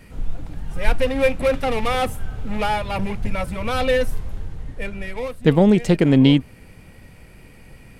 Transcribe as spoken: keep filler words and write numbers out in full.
They've only taken the need